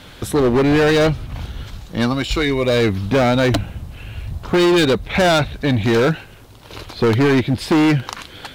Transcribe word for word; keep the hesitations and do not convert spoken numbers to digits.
this little wooded area, and let me show you what I've done. I created a path in here. So here you can see